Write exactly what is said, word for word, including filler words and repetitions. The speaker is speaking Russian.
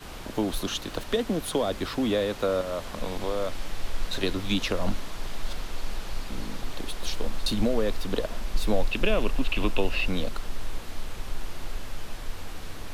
вы услышите это в пятницу, а пишу я это в среду вечером. То есть что? седьмого октября. седьмого октября в Иркутске выпал снег.